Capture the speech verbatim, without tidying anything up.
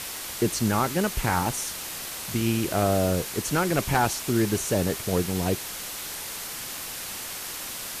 it's not going to pass the, uh, it's not going to pass through the Senate, more than likely.